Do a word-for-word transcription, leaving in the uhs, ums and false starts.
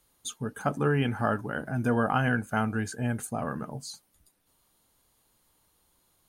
were cutlery and hardware, and there were iron foundries and flour mills.